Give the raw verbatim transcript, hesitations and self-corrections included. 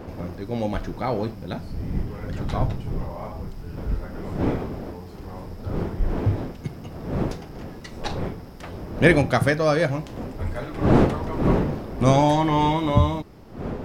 Estoy como machucado hoy, ¿verdad? Sí, bueno, machucado. Mucho trabajo, este, de verdad que lo digo, todo ese trabajo está bien. Mire, con café todavía, Juan. ¿no? No, no, no.